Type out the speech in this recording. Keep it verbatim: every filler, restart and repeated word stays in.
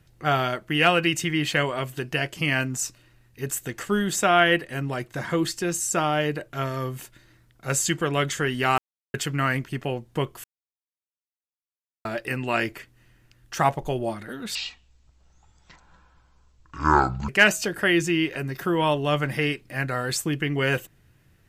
uh, reality T V show of the deckhands. It's the crew side and like the hostess side of a super luxury yacht, which annoying people book uh, in like tropical waters. The guests are crazy and the crew all love and hate and are sleeping with.